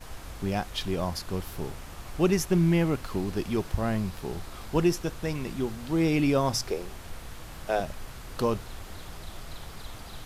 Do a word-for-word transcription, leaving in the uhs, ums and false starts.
we actually ask God for? What is the miracle that you're praying for? What is the thing that you're really asking uh, God